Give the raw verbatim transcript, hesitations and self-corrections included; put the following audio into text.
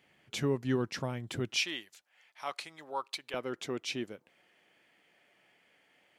two of you are trying to achieve. How can you work together to achieve it?